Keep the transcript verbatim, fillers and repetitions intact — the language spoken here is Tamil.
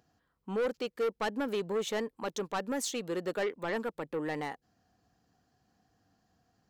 மூர்த்திக்கு பத்ம விபூஷன் மற்றும் பத்மஸ்ரீ விருதுகள் வழங்கப்பட்டுள்ளன.